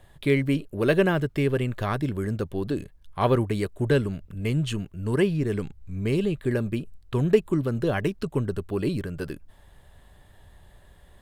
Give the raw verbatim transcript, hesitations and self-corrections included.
கேள்வி உலகநாதத் தேவரின் காதில் விழுந்தபோது அவருடைய குடலும் நெஞ்சும் நுரையீரலும் மேலே கிளம்பித் தொண்டைக்குள் வந்து அடைத்துக் கொண்டது போலேயிருந்தது.